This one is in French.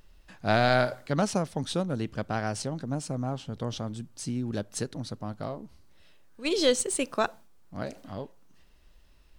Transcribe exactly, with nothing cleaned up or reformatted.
Euh, comment ça fonctionne, là, les préparations? Comment ça marche? Ton chant du petit ou la petite, on ne sait pas encore. Oui, je sais c'est quoi. Oui, oh.